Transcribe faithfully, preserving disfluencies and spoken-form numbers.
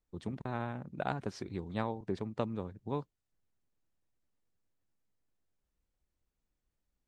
của chúng ta đã thật sự hiểu nhau từ trong tâm rồi, đúng không?